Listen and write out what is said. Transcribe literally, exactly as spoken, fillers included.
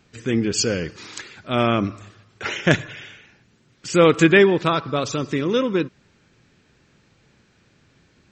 thing to say. Um, so today we'll talk about something a little bit